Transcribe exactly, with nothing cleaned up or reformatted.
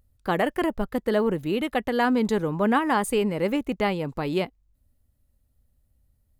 கடற்கரை பக்கத்துல ஒரு வீடு கட்டலாம் என்ற ரொம்ப நாள் ஆசைய நிறைவேத்திட்டான் என் பையன்.